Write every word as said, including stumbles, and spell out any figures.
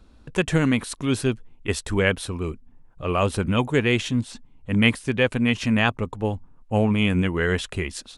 The term exclusive is too absolute, allows of no gradations, and makes the definition applicable only in the rarest cases.